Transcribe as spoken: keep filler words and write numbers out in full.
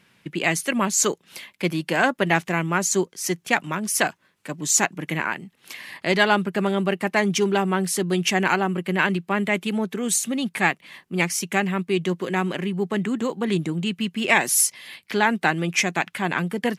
B P S termasuk ketika pendaftaran masuk setiap mangsa ke pusat berkenaan. Dalam perkembangan berkaitan, jumlah mangsa bencana alam berkenaan di Pantai Timur terus meningkat, menyaksikan hampir dua puluh enam ribu penduduk berlindung di P P S. Kelantan mencatatkan angka tertinggi